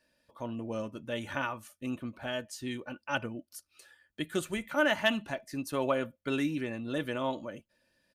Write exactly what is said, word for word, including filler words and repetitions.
on the world that they have in compared to an adult, because we're kind of henpecked into a way of believing and living, aren't we?